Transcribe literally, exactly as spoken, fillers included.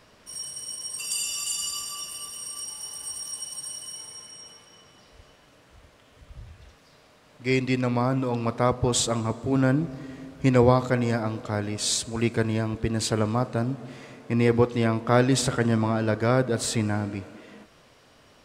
Gayon din naman noong matapos ang hapunan, hinawakan niya ang kalis. Muli kaniyang pinasalamatan, iniabot niya ang kalis sa kanyang mga alagad at sinabi,